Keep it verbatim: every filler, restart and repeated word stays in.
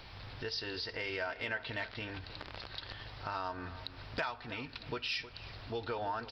This is a uh, interconnecting um, balcony, which will go on